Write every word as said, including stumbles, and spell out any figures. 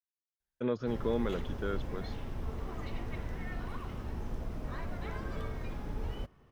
No sé ni cómo me la quité después.